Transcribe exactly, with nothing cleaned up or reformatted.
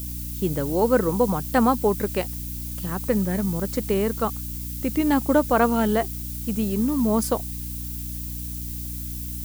இந்த ஓவர் ரொம்ப மட்டமா போட்டிருக்கேன். கேப்டன் வேற முறைச்சிட்டே இருக்கான். திட்டினா கூட பரவாயில்ல, இது இன்னும் மோசம்.